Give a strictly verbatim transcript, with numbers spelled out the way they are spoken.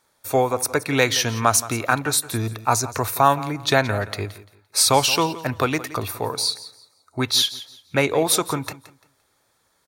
for that speculation must be understood as a profoundly generative, social and political force, which may also contain